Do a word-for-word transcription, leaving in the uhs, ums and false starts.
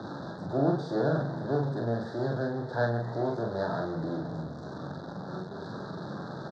Gotje wird in den Ferien keine Kurse mehr anbieten.